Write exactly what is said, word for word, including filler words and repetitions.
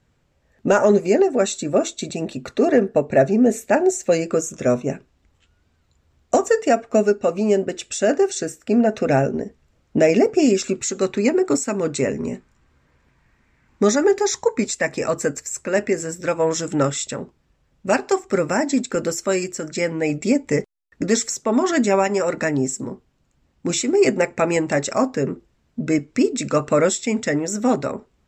Ma on wiele właściwości, dzięki którym poprawimy stan swojego zdrowia. Ocet jabłkowy powinien być przede wszystkim naturalny. Najlepiej, jeśli przygotujemy go samodzielnie. Możemy też kupić taki ocet w sklepie ze zdrową żywnością. Warto wprowadzić go do swojej codziennej diety, gdyż wspomoże działanie organizmu. Musimy jednak pamiętać o tym, by pić go po rozcieńczeniu z wodą.